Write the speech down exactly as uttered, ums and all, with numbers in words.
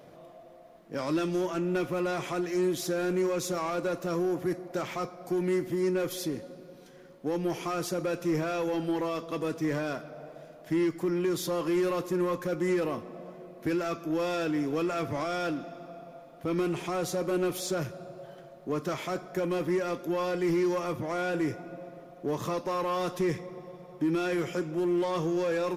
اعلموا أن فلاح الإنسان وسعادته في التحكم في نفسه ومحاسبتها ومراقبتها في كل صغيرة وكبيرة في الأقوال والأفعال. فمن حاسب نفسه وتحكم في أقواله وأفعاله وخطراته بما يحب الله ويرضى